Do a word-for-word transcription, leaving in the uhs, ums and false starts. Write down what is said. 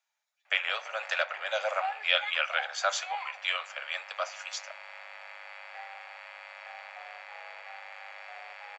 Peleó durante la Primera Guerra Mundial y al regresar se convirtió en ferviente pacifista.